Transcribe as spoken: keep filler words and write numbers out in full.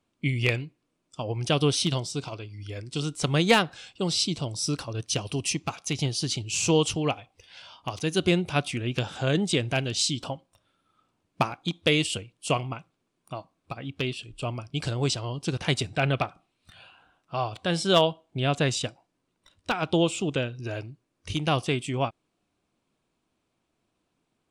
语言，好，我们叫做系统思考的语言，就是怎么样用系统思考的角度去把这件事情说出来。好，在这边他举了一个很简单的系统，把一杯水装满。好，把一杯水装满，你可能会想哦，这个太简单了吧？好，但是哦，你要再想，大多数的人听到这句话，